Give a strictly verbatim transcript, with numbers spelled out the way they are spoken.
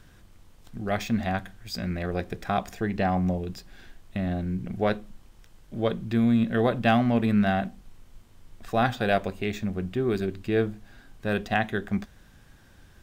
Russian hackers, and they were like the top three downloads. And what what doing or what downloading that flashlight application would do is it would give that attacker